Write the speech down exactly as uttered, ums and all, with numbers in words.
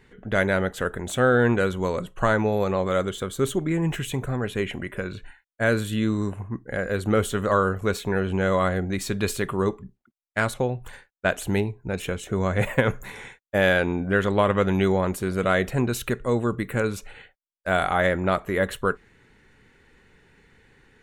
dynamics are concerned, as well as primal and all that other stuff. So this will be an interesting conversation because, as you, as most of our listeners know, I am the sadistic rope asshole. That's me. That's just who I am. And there's a lot of other nuances that I tend to skip over because uh, I am not the expert.